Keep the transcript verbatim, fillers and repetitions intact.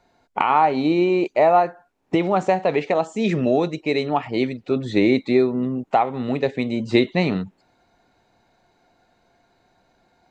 Aí ela teve uma certa vez que ela cismou de querer ir numa rave de todo jeito e eu não tava muito afim de ir de jeito nenhum.